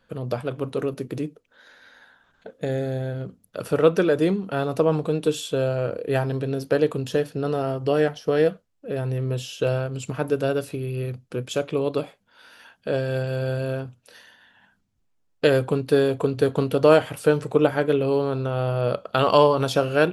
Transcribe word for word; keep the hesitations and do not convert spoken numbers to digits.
بنوضح لك برضو الرد الجديد. آه، في الرد القديم انا طبعا ما كنتش، آه، يعني بالنسبه لي كنت شايف ان انا ضايع شويه، يعني مش آه، مش محدد هدفي ب- بشكل واضح. آه، آه، كنت كنت كنت ضايع حرفيا في كل حاجه، اللي هو انا انا اه انا شغال